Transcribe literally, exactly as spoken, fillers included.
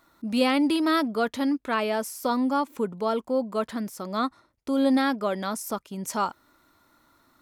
ब्यान्डीमा गठन प्रायः सङ्घ फुटबलको गठनसँग तुलना गर्न सकिन्छ।